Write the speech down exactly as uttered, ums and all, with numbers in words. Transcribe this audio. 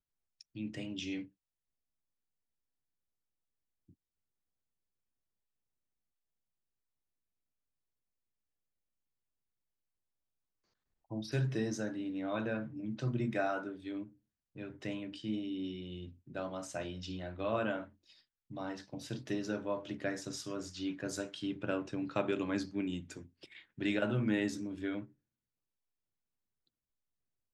Entendi. Com certeza, Aline. Olha, muito obrigado, viu? Eu tenho que dar uma saidinha agora, mas com certeza eu vou aplicar essas suas dicas aqui para eu ter um cabelo mais bonito. Obrigado mesmo, viu?